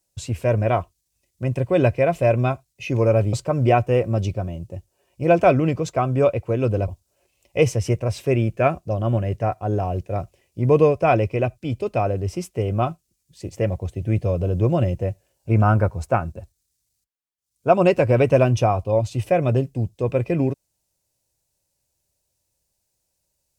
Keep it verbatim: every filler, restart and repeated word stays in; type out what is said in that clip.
si fermerà, mentre quella che era ferma scivolerà via, scambiate magicamente. In realtà l'unico scambio è quello della... Essa si è trasferita da una moneta all'altra, in modo tale che la P totale del sistema, sistema costituito dalle due monete, rimanga costante. La moneta che avete lanciato si ferma del tutto perché l'U R